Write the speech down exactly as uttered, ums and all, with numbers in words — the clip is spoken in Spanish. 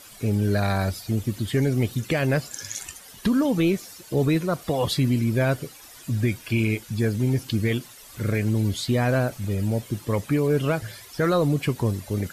en las instituciones mexicanas. ¿Tú lo ves o ves la posibilidad de que Yasmín Esquivel renunciara de motu propio, Ezra? Se ha hablado mucho con, con